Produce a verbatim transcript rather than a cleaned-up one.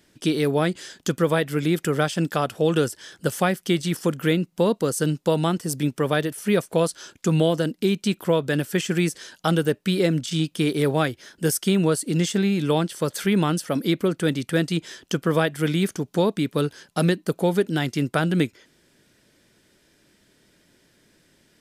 K A Y to provide relief to ration card holders. The five kilograms food grain per person per month is being provided free of cost to more than eighty crore beneficiaries under the P M G K A Y. The scheme was initially launched for three months from April twenty twenty to provide relief to poor people amid the COVID nineteen pandemic.